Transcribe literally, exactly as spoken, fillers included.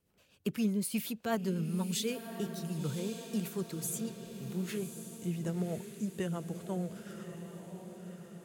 Et puis il ne suffit pas de manger équilibré, il faut aussi bouger. Évidemment, hyper important